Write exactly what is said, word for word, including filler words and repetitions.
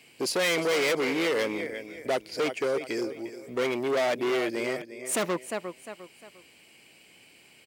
The same way every year, and Doctor Sachuk is bringing new ideas in. Several, several, several, several.